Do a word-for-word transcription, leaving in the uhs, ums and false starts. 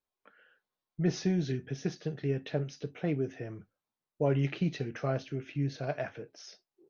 Misuzu persistently attempts to play with him, while Yukito tries to refuse her efforts.